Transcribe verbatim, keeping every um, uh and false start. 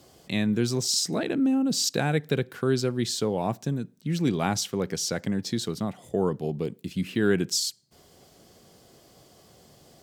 And there's a slight amount of static that occurs every so often. It usually lasts for like a second or two, so it's not horrible. But if you hear it, it's